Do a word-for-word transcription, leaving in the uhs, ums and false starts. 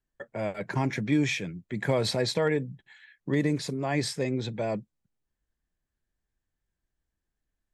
uh, contribution, because I started reading some nice things about